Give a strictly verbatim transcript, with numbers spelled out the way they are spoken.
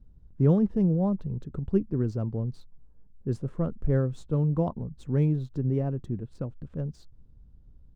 The only thing wanting to complete the resemblance is the front pair of stone gauntlets raised in the attitude of self-defense.